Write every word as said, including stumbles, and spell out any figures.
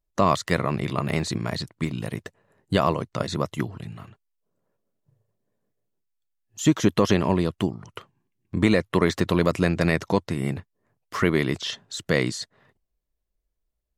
taas kerran illan ensimmäiset pillerit ja aloittaisivat juhlinnan. Syksy tosin oli jo tullut. Biletturistit olivat lentäneet kotiin, Privilege, Space